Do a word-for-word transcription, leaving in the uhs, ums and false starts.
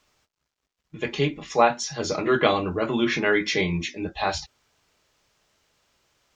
The Cape Flats has undergone revolutionary change in the past.